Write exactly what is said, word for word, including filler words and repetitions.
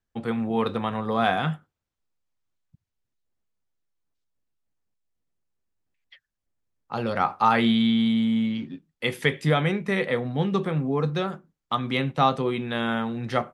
Open world ma non lo è? Allora, hai... effettivamente è un mondo open world ambientato in eh, un Giappone